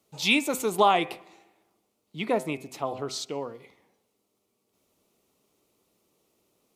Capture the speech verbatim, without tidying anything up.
Jesus is like, you guys need to tell her story.